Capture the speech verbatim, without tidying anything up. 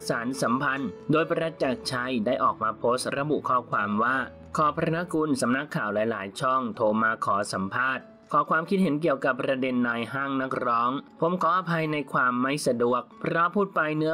สารสัมพันธ์โดยประจักษ์ชัยได้ออกมาโพสต์ระบุข้อความว่าขอพระคุณสำนักข่าวหลายๆช่องโทรมาขอสัมภาษณ์ขอความคิดเห็นเกี่ยวกับประเด็นนายห้างนักร้องผมขออภัยในความไม่สะดวกเพราะพูดไปเนื้อ